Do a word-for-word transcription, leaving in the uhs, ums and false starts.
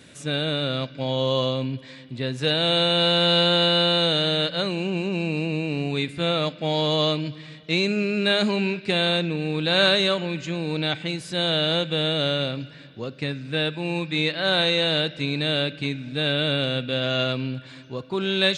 ساقا جزاء وفاقا إنهم كانوا لا يرجون حسابا وكذبوا بآياتنا كذابا وكل